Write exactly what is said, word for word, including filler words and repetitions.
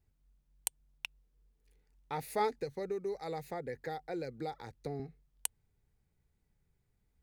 Afã teƒeɖoɖo alafa ɖeka ele bla atɔ̃.